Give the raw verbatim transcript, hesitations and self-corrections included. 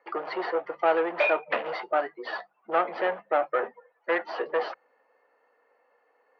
It consists of the following sub-municipalities: Long Island proper, Earth's Best